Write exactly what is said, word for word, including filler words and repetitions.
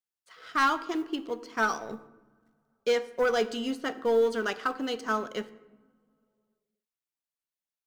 How can people tell if, or like, do you set goals, or like, how can they tell if